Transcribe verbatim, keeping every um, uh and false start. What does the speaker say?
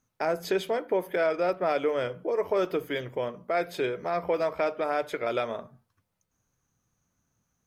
از چشمای پف کردت معلومه. برو خودتو فیلم کن بچه، من خودم ختم هرچی قلمم.